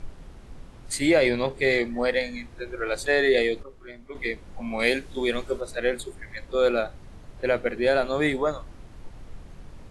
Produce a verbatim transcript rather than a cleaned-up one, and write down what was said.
Sí, hay unos que mueren dentro de la serie y hay otros, por ejemplo, que como él tuvieron que pasar el sufrimiento de la, de la pérdida de la novia y bueno,